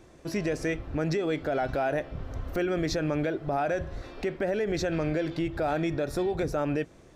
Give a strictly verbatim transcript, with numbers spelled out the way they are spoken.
उसी जैसे मंजे वो एक कलाकार है। फिल्म मिशन मंगल भारत के पहले मिशन मंगल की कहानी दर्शकों के सामने